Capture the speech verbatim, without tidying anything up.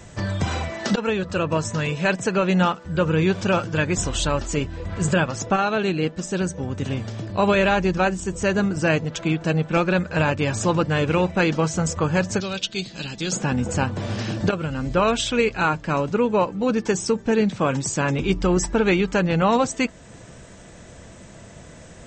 Dobro jutro Bosno i Hercegovino, dobro jutro dragi slušaoci. Zdravo spavali, lijepo se razbudili. Ovo je Radio dvadeset sedam, zajednički jutarnji program Radija Slobodna Evropa i bosansko-hercegovačkih radiostanica. Dobro nam došli, a kao drugo budite super informisani i to uz prve jutarnje novosti